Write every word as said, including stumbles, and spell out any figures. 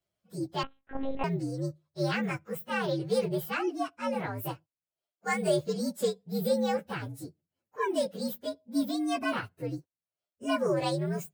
Pita, come i bambini, e ama accostare il verde salvia al rosa. Quando è felice disegna ortaggi, quando è triste disegna barattoli. Lavora in uno